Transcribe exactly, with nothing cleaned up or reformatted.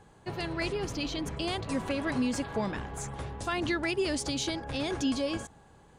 F M radio stations and your favorite music formats. Find your radio station and D Js